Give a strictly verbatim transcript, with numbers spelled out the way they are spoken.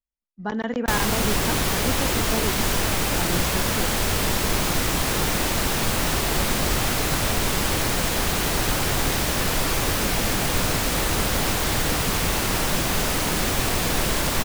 Van arribar a Amèrica per ruta coperina, a l'est d'Europa.